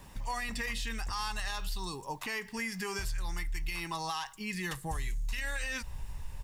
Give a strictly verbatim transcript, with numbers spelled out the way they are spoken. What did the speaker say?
orientation on absolute. Okay, please do this. It'll make the game a lot easier for you. Here is